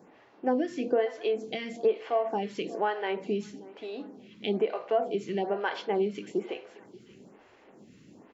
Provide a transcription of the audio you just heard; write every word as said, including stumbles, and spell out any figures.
Number sequence is S eight four five six one nine three T and date of birth is eleven March nineteen sixty six.